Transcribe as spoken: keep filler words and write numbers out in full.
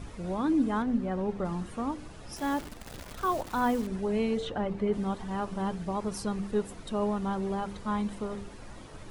One young yellow-brown frog said, "How I wish I did not have that bothersome fifth toe on my left hind foot."